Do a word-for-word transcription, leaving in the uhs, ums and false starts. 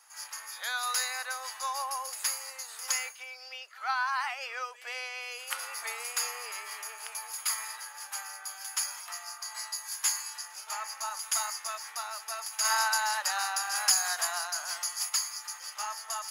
Tell little voices making me cry, oh baby. Ba ba ba ba ba ba ba da da. Ba ba